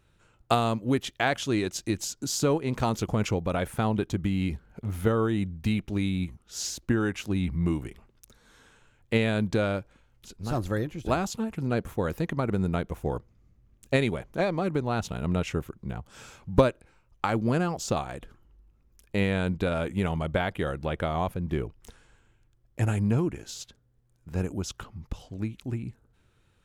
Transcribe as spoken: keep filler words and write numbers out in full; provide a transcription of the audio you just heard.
um, which actually it's it's so inconsequential, but I found it to be very deeply spiritually moving. And uh, sounds very interesting. Last night or the night before? I think it might have been the night before. Anyway, it might have been last night. I'm not sure for now. But I went outside and, uh, you know, in my backyard like I often do, and I noticed that it was completely